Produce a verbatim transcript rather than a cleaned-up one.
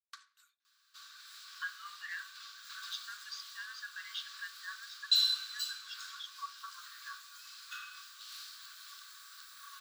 En l'òpera, les estrofes citades apareixen cantades en duetes en dos esport amb el canal.